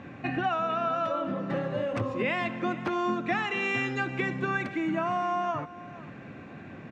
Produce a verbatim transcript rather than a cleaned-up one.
Si es con tu cariño que estoy que yo